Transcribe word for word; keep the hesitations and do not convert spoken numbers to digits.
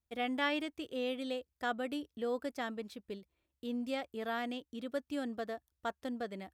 രണ്ടായിരത്തിഏഴിലെ കബഡി ലോക ചാമ്പ്യൻഷിപ്പിൽ ഇന്ത്യ ഇറാനെ ഇരുപത്തിഒൻപത്, പത്തൊൻപതിന്